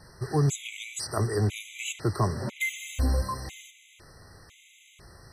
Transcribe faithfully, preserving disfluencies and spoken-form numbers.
und am Ende bekommen.